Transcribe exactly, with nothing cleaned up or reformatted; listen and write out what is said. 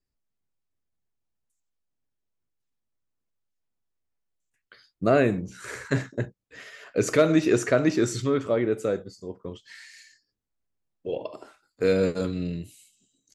Nein. Es kann nicht, es kann nicht, es ist nur eine Frage der Zeit, bis du drauf kommst. Boah. Ähm,